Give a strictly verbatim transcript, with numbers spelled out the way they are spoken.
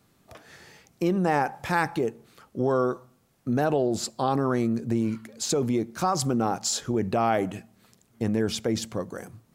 In that packet were medals honoring the Soviet cosmonauts who had died in their space program.